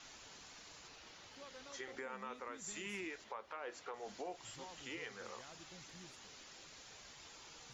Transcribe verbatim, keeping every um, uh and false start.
Чемпионат России по тайскому боксу Кемерово.